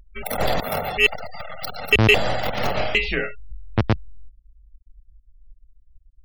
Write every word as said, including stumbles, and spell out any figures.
Teacher.